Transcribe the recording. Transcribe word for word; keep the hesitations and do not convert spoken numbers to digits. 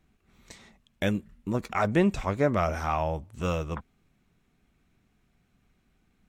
And look, I've been talking about how the the